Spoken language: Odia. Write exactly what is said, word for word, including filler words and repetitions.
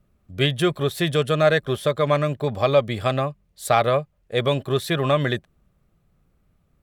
ବିଜୁ କୃଷି ଯୋଜନାରେ କୃଷକମାନଙ୍କୁ ଭଲ ବିହନ, ସାର ଏବଂ କୃଷି ଋଣ ମିଳି ।